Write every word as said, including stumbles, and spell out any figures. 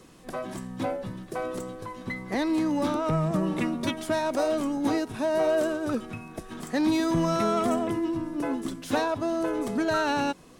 And you want to travel with her, and you want to travel blind.